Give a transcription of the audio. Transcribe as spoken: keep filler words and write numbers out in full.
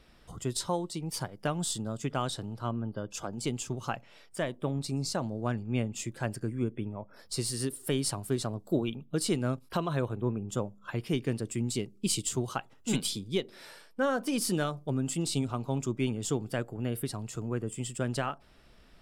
我觉得超精彩。当时呢去搭乘他们的船舰出海，在东京相模湾里面去看这个阅兵哦，其实是非常非常的过瘾。而且呢他们还有很多民众还可以跟着军舰一起出海去体验、嗯、那这一次呢我们军情航空主编也是我们在国内非常权威的军事专家